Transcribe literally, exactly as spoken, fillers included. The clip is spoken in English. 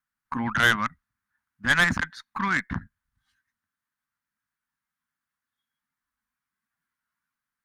screwdriver. Then I said screw it.